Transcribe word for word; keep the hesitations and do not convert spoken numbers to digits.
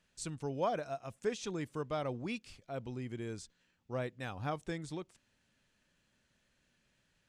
For what? Uh, officially for about a week, I believe it is right now. How have things looked?